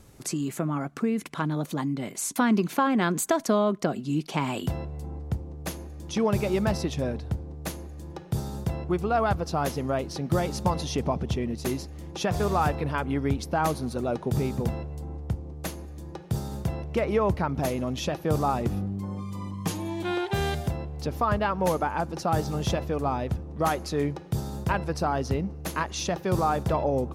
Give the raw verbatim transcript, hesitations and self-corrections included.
to you from our approved panel of lenders. finding finance dot org dot U K. Do you want to get your message heard? With low advertising rates and great sponsorship opportunities, Sheffield Live can help you reach thousands of local people. Get your campaign on Sheffield Live. To find out more about advertising on Sheffield Live, write to advertising at sheffield live dot org.